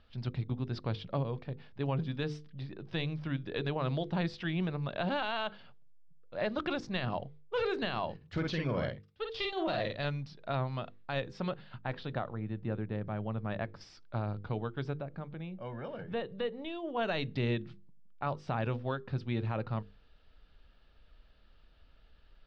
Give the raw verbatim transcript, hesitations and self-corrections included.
Okay, Google this question. Oh, okay. They want to do this thing through, and they want a multi-stream, and I'm like, ah. And look at us now. Look at us now. Twitching away. Twitching away. And um, I some I actually got raided the other day by one of my ex uh, coworkers at that company. Oh, really? That that knew what I did outside of work because we had had a conversation.